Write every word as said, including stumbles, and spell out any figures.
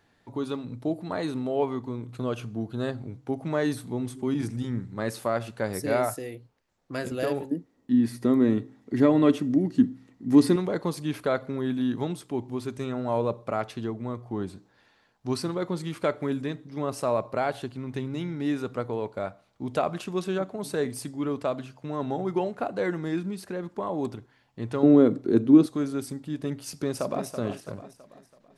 Uma coisa um pouco mais móvel que o que o notebook, né? Um pouco mais, vamos supor, slim, mais fácil de Sei, carregar. sei. Mais leve, Então, né? isso também. Já o notebook, você não vai conseguir ficar com ele. Vamos supor que você tenha uma aula prática de alguma coisa. Você não vai conseguir ficar com ele dentro de uma sala prática que não tem nem mesa para colocar. O tablet você já consegue, segura o tablet com uma mão, igual um caderno mesmo, e escreve com a outra. Então, é, é duas coisas assim que tem que se pensar bastante, cara.